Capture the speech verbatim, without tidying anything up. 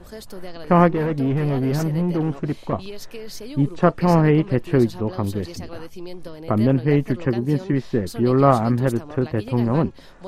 평화계획 이행을 위한 행동 수립과 이 차 평화회의 개최의지도 강조했습니다. 반면 회의 주최국인 스위스의 비올라 암헤르트 대통령은